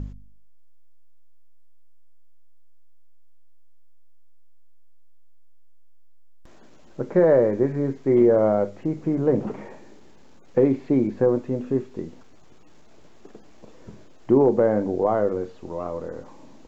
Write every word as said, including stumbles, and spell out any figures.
Okay, this is the uh, T P-Link A C seventeen fifty dual band wireless router.